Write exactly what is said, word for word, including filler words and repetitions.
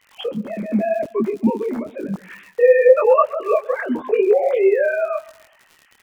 يعني انا في وجهه نظري مثلا لو اقدر لو واحد مصري ان هو